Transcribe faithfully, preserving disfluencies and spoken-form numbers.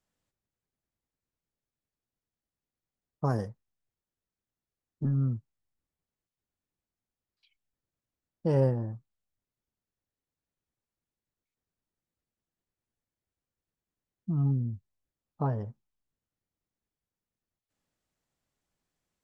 はい。うん。ええ、うん。はい。